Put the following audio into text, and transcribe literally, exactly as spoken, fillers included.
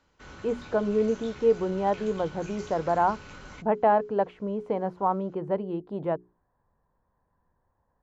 اس community کے بنیادی مذہبی سربراہ بھٹارک لکشمی سیناسوامی کے ذریعے کی جاتی